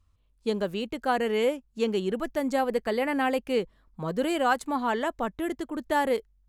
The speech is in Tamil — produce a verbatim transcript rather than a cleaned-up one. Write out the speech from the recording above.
எங்க வீட்டுக்காரரு எங்க இருபத்தஞ்சாவது கல்யாண நாளைக்கு மதுரை ராஜ்மஹால்ல பட்டு எடுத்து குடுத்தாரு.